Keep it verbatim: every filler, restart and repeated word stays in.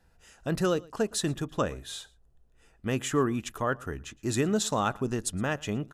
until it clicks into place. Make sure each cartridge is in the slot with its matching